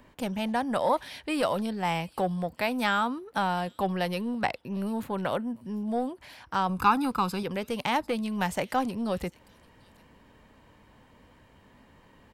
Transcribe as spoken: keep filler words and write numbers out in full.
campaign đó nữa. Ví dụ như là cùng một cái nhóm, uh, cùng là những bạn những phụ nữ muốn um, có nhu cầu sử dụng dating app đi, nhưng mà sẽ có những người thì